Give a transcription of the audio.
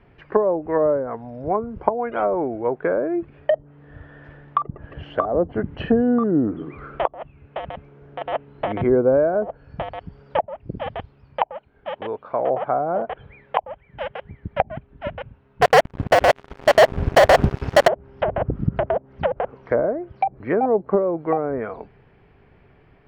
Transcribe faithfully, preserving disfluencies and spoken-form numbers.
Program one point oh, okay? Silencer two. You hear that? Little call height. Okay? General program.